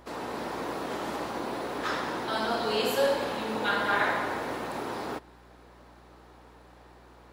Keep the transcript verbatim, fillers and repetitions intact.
Ana Luísa e o matar.